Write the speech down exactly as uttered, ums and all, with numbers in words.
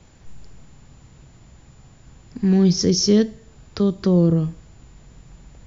мой сосед тоторо